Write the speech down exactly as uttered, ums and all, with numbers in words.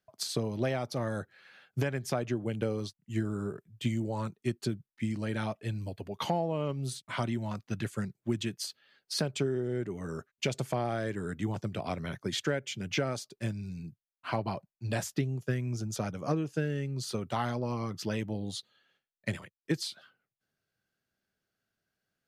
So layouts are then inside your windows, your, do you want it to be laid out in multiple columns? How do you want the different widgets centered or justified? Or do you want them to automatically stretch and adjust? And how about nesting things inside of other things? So dialogues, labels. Anyway, it's